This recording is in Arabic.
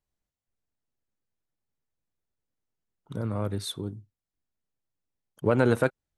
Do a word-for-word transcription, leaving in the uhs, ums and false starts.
يا نهار اسود. وانا اللي فاكر